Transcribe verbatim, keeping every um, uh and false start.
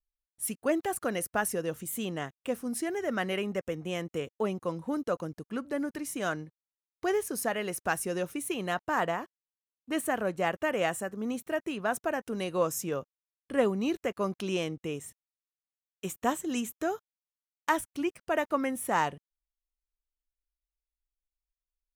Si cuentas con espacio de oficina que funcione de manera independiente o en conjunto con tu club de nutrición, puedes usar el espacio de oficina para desarrollar tareas administrativas para tu negocio, reunirte con clientes. ¿Estás listo? Haz clic para comenzar.